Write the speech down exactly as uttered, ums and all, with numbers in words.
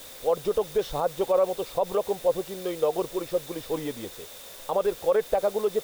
পর্যটকদের সাহায্য করার মতো সব রকম পথচিহ্নই নগর পরিষদগুলি সরিয়ে দিয়েছে। আমাদের করের টাকাগুলো যে